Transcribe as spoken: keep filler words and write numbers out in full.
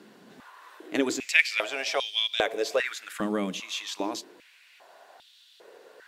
And it was in Texas. I was doing a show a while back, and this lady was in the front row, and she, she just lost it.